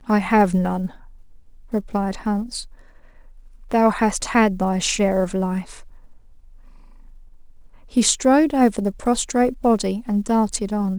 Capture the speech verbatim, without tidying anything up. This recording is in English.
"I have none," replied Hans. "Thou hast had thy share of life." He strode over the prostrate body and darted on.